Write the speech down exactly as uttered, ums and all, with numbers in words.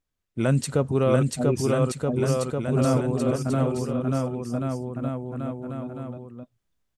lunch का पूरा lunch का पूरा लंच का पूरा लंच का पूरा खाना वो खाना वो खाना वो खाना वो खाना वो खाना वो